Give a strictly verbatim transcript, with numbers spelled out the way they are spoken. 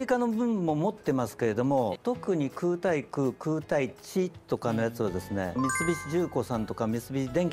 メリカの分も持ってますけれども、特に空対空、空対地とかのやつはですね、三菱重工さんとか三菱電機